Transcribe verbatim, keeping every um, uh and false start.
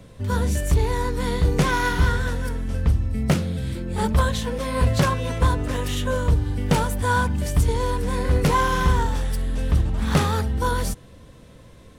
Пусти меня, я больше ни о чем не попрошу, просто отпусти меня.